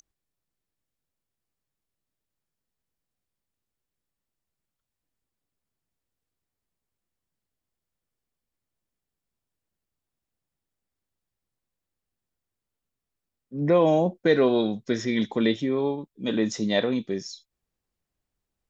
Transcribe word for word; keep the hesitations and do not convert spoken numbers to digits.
No, pero pues en el colegio me lo enseñaron y pues